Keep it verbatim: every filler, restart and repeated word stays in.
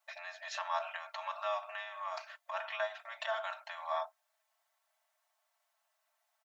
Business भी संभाल रहे हो, तो मतलब अपने वर्क लाइफ में क्या करते हो आप?